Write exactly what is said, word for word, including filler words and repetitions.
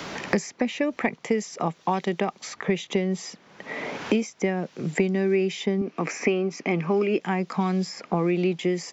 A special practice of Orthodox Christians is their veneration of saints and holy icons or religious